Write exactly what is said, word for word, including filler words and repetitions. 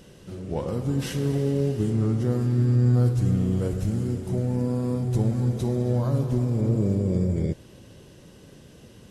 وأبشروا بالجنة التي كنتم توعدون